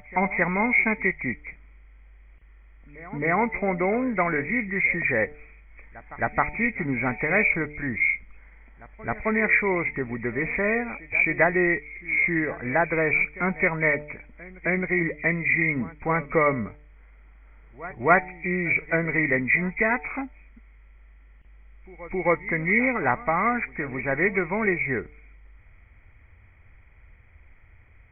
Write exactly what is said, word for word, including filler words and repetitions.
entièrement synthétique. Mais entrons donc dans le vif du sujet, la partie qui nous intéresse le plus. La première chose que vous devez faire, c'est d'aller sur l'adresse internet unreal engine point com What is Unreal Engine quatre pour obtenir la page que vous avez devant les yeux.